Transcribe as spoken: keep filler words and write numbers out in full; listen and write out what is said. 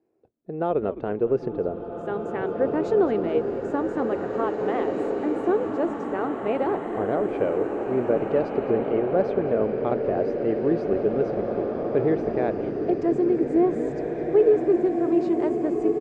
and not enough time to listen to them. Some sound professionally made, some sound like a hot mess, and some just sound made up. On our show, we invite a guest to bring a lesser-known podcast they've recently been listening to. But here's the catch. It doesn't exist. We use this information as the